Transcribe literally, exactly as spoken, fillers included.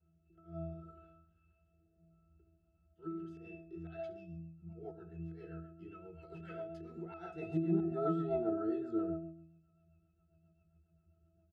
three percent is actually more than fair, you know. Two, I take. Did you negotiate a raise or?